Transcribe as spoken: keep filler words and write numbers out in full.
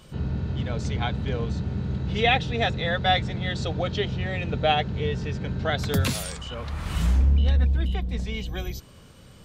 you know, see how it feels. He actually has airbags in here, so what you're hearing in the back is his compressor. All right, so yeah, the three fifty Z is really